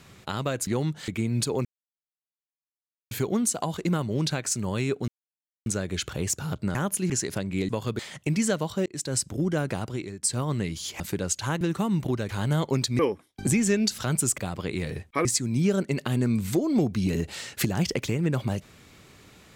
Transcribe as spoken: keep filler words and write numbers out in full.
Arbeitsjahr beginnt und für uns auch immer montags neu unser Gesprächspartner. Herzliches Evangelwoche. In dieser Woche ist das Bruder Gabriel Zörnig. Für das Tag willkommen, Bruder Kana und mir. Sie sind Franzis Gabriel. Hallo. Missionieren in einem Wohnmobil. Vielleicht erklären wir noch mal